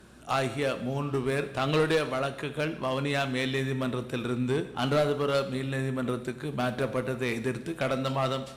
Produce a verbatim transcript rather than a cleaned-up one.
ஆகிய மூன்று பேர் தங்களுடைய வழக்குகள் வவுனியா மேல் நீதிமன்றத்திலிருந்து அனுராதபுர மேல் நீதிமன்றத்துக்கு மாற்றப்பட்டதை எதிர்த்து கடந்த மாதம்